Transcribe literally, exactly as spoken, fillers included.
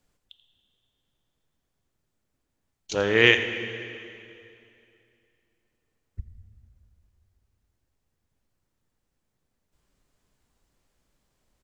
زي ايه؟